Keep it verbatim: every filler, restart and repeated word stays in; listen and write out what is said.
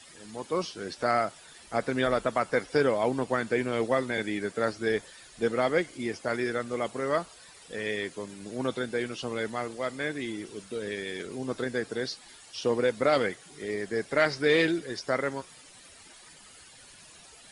en motos. Está ha terminado la etapa tercero a uno cuarenta y uno de Wallner y detrás de, de Brabec, y está liderando la prueba eh, con uno treinta y uno sobre Mark Wallner y eh, uno treinta y tres sobre Brabec. Eh, detrás de él está remontando